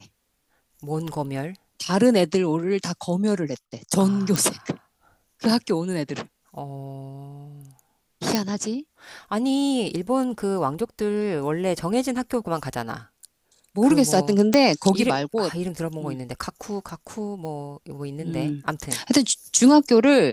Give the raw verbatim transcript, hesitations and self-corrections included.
뭔 검열? 다른 애들을 다 검열을 했대. 전교생. 아. 그 학교 오는 애들을. 어... 희한하지? 아니 일본 그 왕족들 원래 정해진 학교만 가잖아. 모르겠어. 뭐 하여튼 근데 거기 이름, 말고 아, 이름 들어본 거 있는데 가쿠 가쿠 뭐, 뭐 있는데 음. 암튼 하여튼 주, 중학교를